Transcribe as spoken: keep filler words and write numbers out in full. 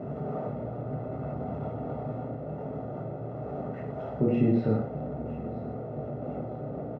учиться.